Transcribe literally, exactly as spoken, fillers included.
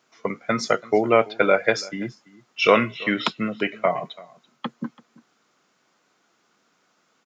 von Pensacola, Tallahassee, John Huston Ricard.